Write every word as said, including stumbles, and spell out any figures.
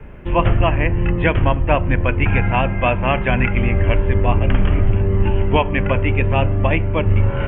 वक्त का है जब ममता अपने पति के साथ बाजार जाने के लिए घर से बाहर निकली थी। वो अपने पति के साथ बाइक पर थी।